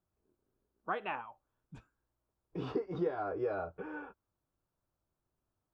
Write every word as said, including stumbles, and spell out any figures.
right now. yeah, yeah.